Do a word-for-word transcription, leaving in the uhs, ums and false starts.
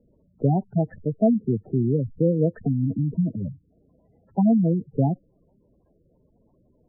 Jack cocks the sensitive to you and still looks on intently. Finally, Jack